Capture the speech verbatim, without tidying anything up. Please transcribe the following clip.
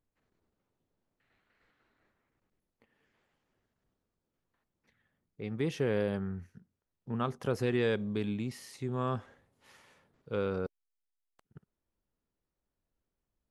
E invece mh, un'altra serie bellissima, eh,